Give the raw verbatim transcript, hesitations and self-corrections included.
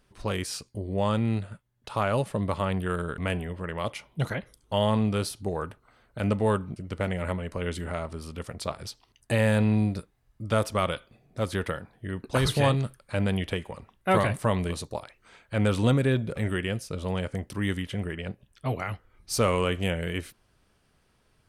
place one tile from behind your menu, pretty much. Okay. On this board. And the board, depending on how many players you have, is a different size. And that's about it. That's your turn. You place okay. one, and then you take one okay. from, from the supply. And there's limited ingredients. There's only, I think, three of each ingredient. Oh, wow. So, like, you know, if